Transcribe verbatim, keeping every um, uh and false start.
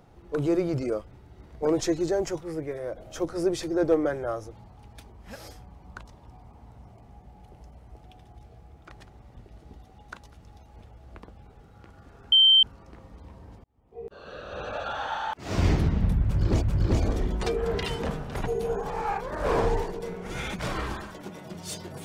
O geri gidiyor. Onu çekeceksin çok hızlı geriye. Çok hızlı bir şekilde dönmen lazım.